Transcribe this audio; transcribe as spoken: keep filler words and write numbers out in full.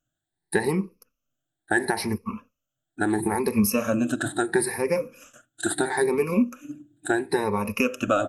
فاهم؟ فانت عشان يكون لما يكون عندك مساحه ان انت تختار كذا حاجه، تختار حاجه منهم، فانت بعد كده بتبقى